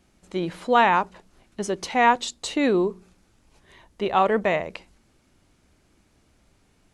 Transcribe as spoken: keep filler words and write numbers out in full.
The flap is attached to the outer bag.